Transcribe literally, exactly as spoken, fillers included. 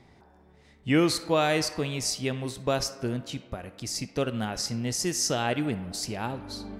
e os quais conhecíamos bastante para que se tornasse necessário enunciá-los.